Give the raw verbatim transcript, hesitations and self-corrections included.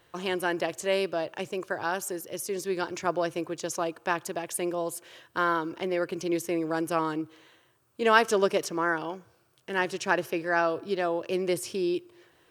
hands on deck today, but I think for us, as, as soon as we got in trouble, I think with just like back-to-back singles, um, and they were continuously getting runs on, you know, I have to look at tomorrow, and I have to try to figure out, you know, in this heat,